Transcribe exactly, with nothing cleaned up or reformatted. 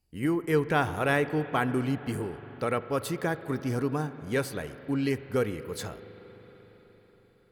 यो एउटा हराएको पाण्डुलिपि हो तर पछिका कृतिहरूमा यसलाई उल्लेख गरिएको छ।